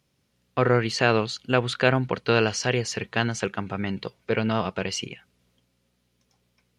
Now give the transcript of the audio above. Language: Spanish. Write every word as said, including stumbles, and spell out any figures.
Horrorizados, la buscaron por todas las áreas cercanas al campamento, pero no aparecía.